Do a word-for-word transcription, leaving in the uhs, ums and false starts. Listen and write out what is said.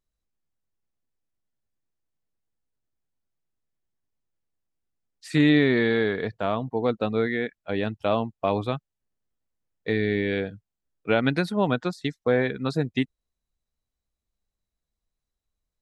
Sí, eh, estaba un poco al tanto de que había entrado en pausa. Eh, Realmente en su momento sí fue, no sentí